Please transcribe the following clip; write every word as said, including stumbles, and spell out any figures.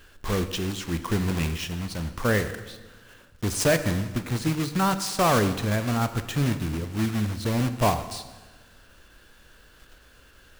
reproaches, recriminations, and prayers. The second, because he was not sorry to have an opportunity of reading his own thoughts